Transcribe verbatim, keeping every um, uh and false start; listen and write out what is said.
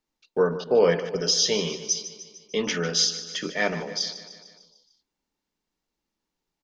were employed for the scenes injurious to animals.